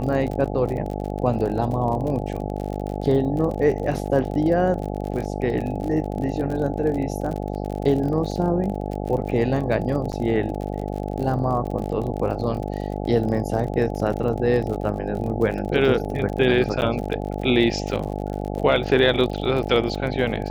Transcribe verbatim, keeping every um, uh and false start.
una dedicatoria cuando él la amaba mucho, que él no, eh, hasta el día pues que él le, le hicieron esa entrevista, él no sabe por qué él la engañó, si él la amaba con todo su corazón, y el mensaje que está atrás de eso también es muy bueno. Entonces, pero interesante, listo. ¿Cuál serían las otras dos canciones?